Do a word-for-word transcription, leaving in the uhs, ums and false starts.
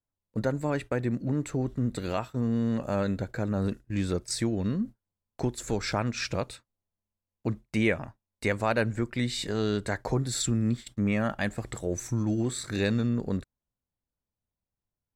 Und dann war ich bei dem untoten Drachen äh, in der Kanalisation, kurz vor Schandstadt. Und der, der war dann wirklich, äh, da konntest du nicht mehr einfach drauf losrennen und